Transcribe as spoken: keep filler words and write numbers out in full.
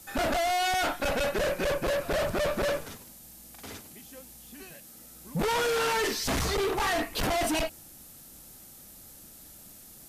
뭐야 씨발 개새